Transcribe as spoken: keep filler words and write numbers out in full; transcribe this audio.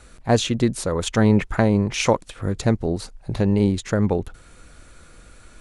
As she did so, a strange pain shot through her temples, and her knees trembled.